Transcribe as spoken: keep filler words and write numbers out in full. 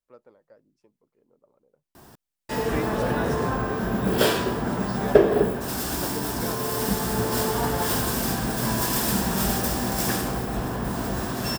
plata en la calle y siento que no es la manera.